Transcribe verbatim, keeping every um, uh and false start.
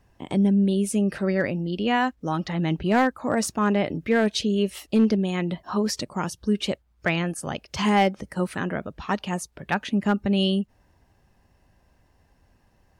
an amazing career in media, longtime N P R correspondent and bureau chief, in-demand host across blue-chip brands like TED, the co-founder of a podcast production company.